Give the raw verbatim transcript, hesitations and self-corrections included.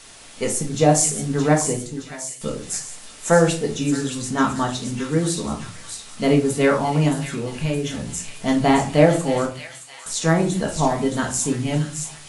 It suggests indirectly two falsehoods. First, that Jesus was not much in Jerusalem, that he was there only on a few occasions, and that, therefore, strange that Paul did not see him